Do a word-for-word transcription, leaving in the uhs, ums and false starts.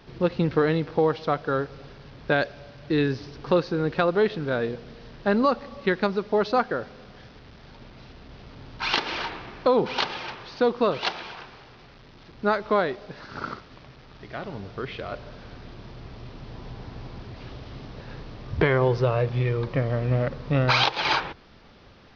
looking for any pore sucker that is closer than the calibration value. And look, here comes a pore sucker. Oh, so close. Not quite. They got him on the first shot. Barrel's eye view.